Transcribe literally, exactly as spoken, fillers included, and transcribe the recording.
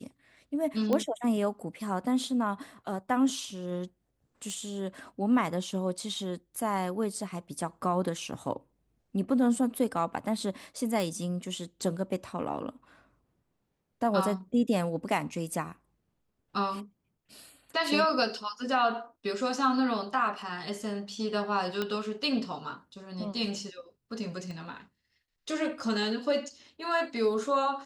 点，因为我嗯手上也有股票，但是呢，呃，当时就是我买的时候，其实在位置还比较高的时候，你不能算最高吧，但是现在已经就是整个被套牢了。但我在啊低点我不敢追加，嗯，但是也所以有个投资叫，比如说像那种大盘 S and P 的话，就都是定投嘛，就是你嗯定期就不停不停的买，就是可能会因为比如说